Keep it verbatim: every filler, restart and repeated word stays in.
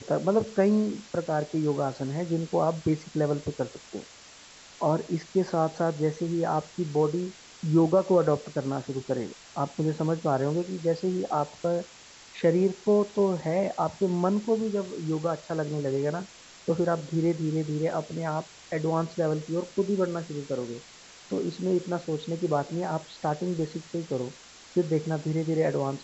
मतलब कई प्रकार के योगासन हैं जिनको आप बेसिक लेवल पे कर सकते हैं। और इसके साथ साथ जैसे ही आपकी बॉडी योगा को अडॉप्ट करना शुरू करे, आप मुझे समझ पा रहे होंगे कि जैसे ही आपका शरीर को तो है, आपके मन को भी जब योगा अच्छा लगने लगेगा ना, तो फिर आप धीरे धीरे धीरे अपने आप एडवांस लेवल की ओर खुद ही बढ़ना शुरू करोगे। तो इसमें इतना सोचने की बात नहीं है, आप स्टार्टिंग बेसिक से ही करो, फिर देखना धीरे धीरे एडवांस